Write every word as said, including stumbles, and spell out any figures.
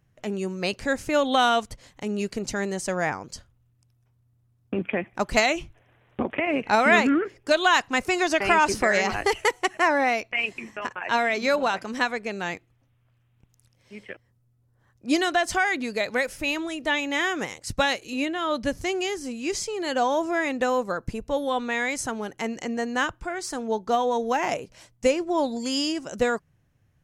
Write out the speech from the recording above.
and you make her feel loved, and you can turn this around. Okay. Okay? Okay. All right. Mm-hmm. Good luck. My fingers are Thank crossed you for you. All right. Thank you so much. All right. You're Bye. welcome. Have a good night. You too. You know, that's hard, you guys, right? Family dynamics. But, you know, the thing is, you've seen it over and over. People will marry someone, and, and then that person will go away. They will leave their